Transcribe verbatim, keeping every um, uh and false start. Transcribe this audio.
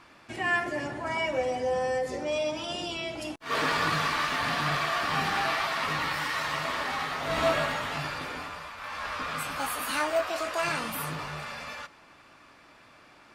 So this is how you pretty dance.